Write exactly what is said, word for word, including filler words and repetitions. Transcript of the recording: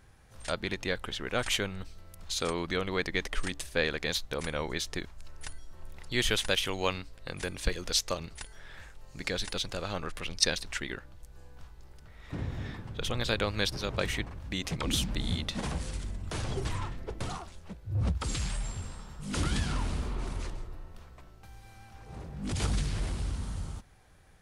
ability accuracy reduction, so the only way to get crit fail against Domino is to use your special one and then fail the stun, because it doesn't have a one hundred percent chance to trigger. So as long as I don't mess this up, I should beat him on speed.